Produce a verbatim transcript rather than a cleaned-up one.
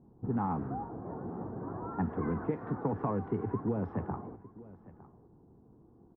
in Ireland, and to reject its authority if it were set up.